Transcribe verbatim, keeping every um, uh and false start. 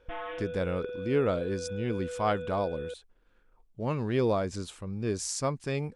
that a lira is nearly five dollars. One realizes from this something